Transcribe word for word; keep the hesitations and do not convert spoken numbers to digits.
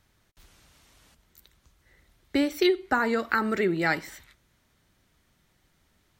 Beth yw bioamrywiaeth?